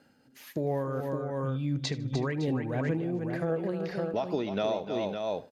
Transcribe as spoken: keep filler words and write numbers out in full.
for, for you to bring in revenue currently? Luckily, no. Luckily, no.